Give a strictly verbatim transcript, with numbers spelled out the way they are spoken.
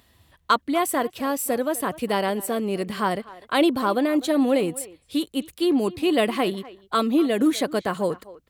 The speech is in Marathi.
आपल्यासारख्या सर्व साथीदारांचा निर्धार आणि भावनांच्यामुळेच ही इतकी मोठी लढाई आम्ही लढू शकत आहोत.